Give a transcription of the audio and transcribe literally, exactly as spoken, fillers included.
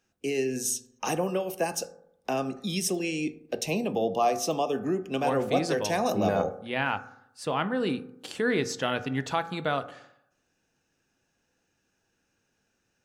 is I don't know if that's um, easily attainable by some other group, no matter what their talent level. No. Yeah. So I'm really curious, Jonathan. You're talking about